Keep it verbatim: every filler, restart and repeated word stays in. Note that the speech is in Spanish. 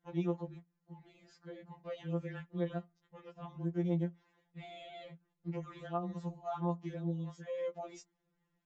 amigo con, mi, con mis compañeros de la escuela cuando estábamos muy pequeños. Eh, Rodeábamos o jugábamos, digamos, eh, policía.